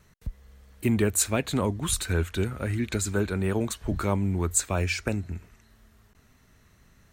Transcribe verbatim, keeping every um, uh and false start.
In der zweiten Augusthälfte erhielt das Welternährungsprogramm nur zwei Spenden.